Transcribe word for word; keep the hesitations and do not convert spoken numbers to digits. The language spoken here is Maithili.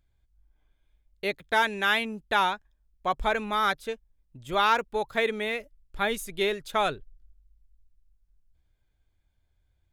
एकटा नान्हि टा पफरमाछ ज्वार पोखरिमे फँसि गेल छल।